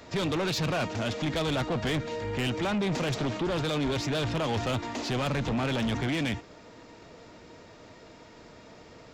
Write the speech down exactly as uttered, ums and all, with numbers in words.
Dolores Serrat ha explicado en la COPE que el plan de infraestructuras de la Universidad de Zaragoza se va a retomar el año que viene.